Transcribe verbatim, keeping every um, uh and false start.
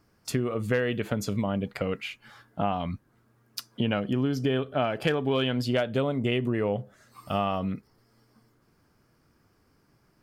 to a very defensive-minded coach. Um, you know, you lose Ga- uh, Caleb Williams. You got Dylan Gabriel. Um,